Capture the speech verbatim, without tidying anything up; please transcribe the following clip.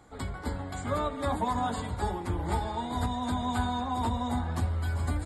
شوف يا فراشي كونه